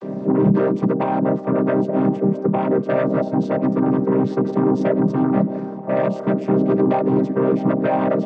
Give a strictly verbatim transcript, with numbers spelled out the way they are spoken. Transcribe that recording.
We go to the Bible for those answers. The Bible tells us in Second Timothy three, sixteen and seventeen that all scripture is given by the inspiration of God.